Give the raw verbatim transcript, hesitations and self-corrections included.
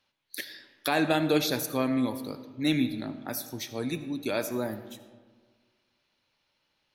قلبم داشت از کار می افتاد. نمیدونم از خوشحالی بود یا از رنج.